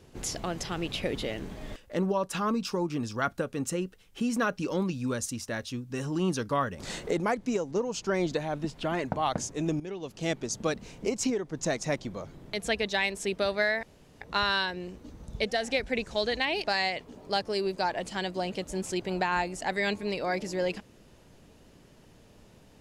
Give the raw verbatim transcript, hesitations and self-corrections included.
on Tommy Trojan. And while Tommy Trojan is wrapped up in tape, he's not the only U S C statue the Hellenes are guarding. It might be a little strange to have this giant box in the middle of campus, but it's here to protect Hecuba. It's like a giant sleepover. Um, it does get pretty cold at night, but luckily we've got a ton of blankets and sleeping bags. Everyone from the org is really